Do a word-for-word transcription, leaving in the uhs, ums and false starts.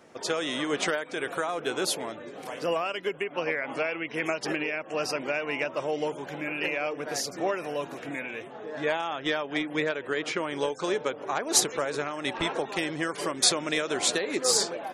I'll tell you, you attracted a crowd to this one. There's a lot of good people here. I'm glad we came out to Minneapolis. I'm glad we got the whole local community out with the support of the local community. Yeah, yeah, we, we had a great showing locally, but I was surprised at how many people came here from so many other states.